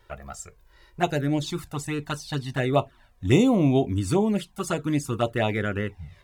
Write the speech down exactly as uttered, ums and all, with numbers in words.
られます。中でも主婦と生活者時代はレオンを未曾有のヒット作に育て上げられ、